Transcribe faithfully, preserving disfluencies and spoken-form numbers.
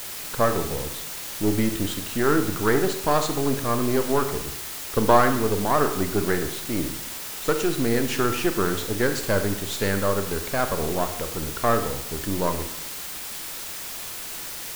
cargo boats will be to secure the greatest possible economy of working, combined with a moderately good rate of speed, such as may ensure shippers against having to stand out of their capital locked up in the cargo for too long.